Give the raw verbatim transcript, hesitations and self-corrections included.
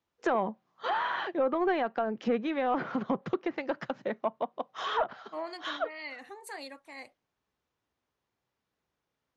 그쵸? 여동생이 약간 개기면 어떻게 생각하세요? 저는 근데 항상 이렇게